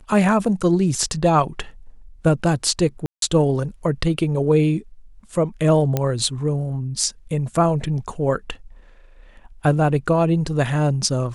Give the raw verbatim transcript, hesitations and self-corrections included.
I haven't the least doubt that that stick was stolen or taken away from Elmore's rooms in Fountain Court, and that it got into the hands of